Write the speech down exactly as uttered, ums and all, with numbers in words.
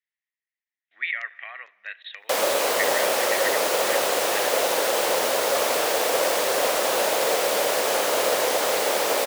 We are part of that soul.